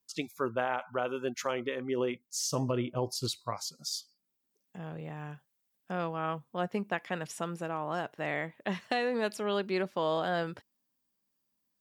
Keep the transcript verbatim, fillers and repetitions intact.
for that rather than trying to emulate somebody else's process. Oh, yeah. Oh, wow. Well, I think that kind of sums it all up there. I think that's really beautiful. Um,